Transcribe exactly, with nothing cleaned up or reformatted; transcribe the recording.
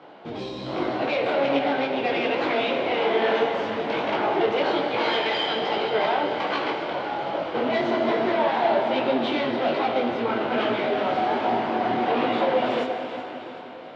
Okay, so when you come in, you gotta get a tray and the dishes. You wanna get some tempura. And here's some tempura, so you can choose what toppings you want to put on your